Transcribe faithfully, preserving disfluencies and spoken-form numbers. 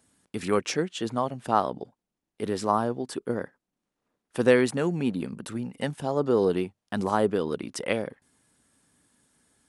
If your church is not infallible, it is liable to err. For there is no medium between infallibility and liability to error.